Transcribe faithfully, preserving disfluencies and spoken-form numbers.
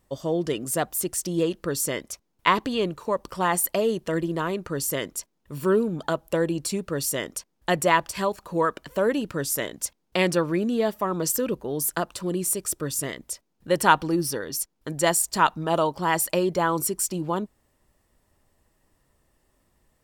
Holdings up sixty-eight percent. Appian Corp Class A thirty-nine percent. Vroom up thirty-two percent. Adapt Health Corp thirty percent. And Aurinia Pharmaceuticals up twenty-six percent. The top losers: Desktop Metal Class A down sixty-one percent.